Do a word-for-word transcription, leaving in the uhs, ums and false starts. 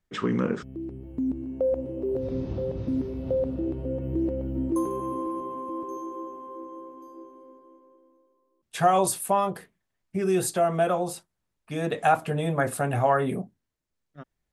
which we move. Charles Funk, Heliostar Metals. Good afternoon, my friend. How are you?